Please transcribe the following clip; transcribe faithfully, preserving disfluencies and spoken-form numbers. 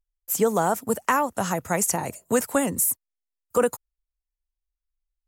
you'll love without the high price tag with Quince. Go to